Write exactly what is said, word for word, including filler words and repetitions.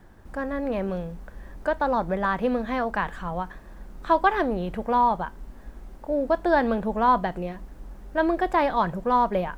ก็นั่นไงมึงก็ตลอดเวลาที่มึงให้โอกาสเขาอะเขาก็ทำอย่างนี้ทุกรอบอะกูก็เตือนมึงทุกรอบแบบเนี้ยแล้วมึงก็ใจอ่อนทุกรอบเลยอะ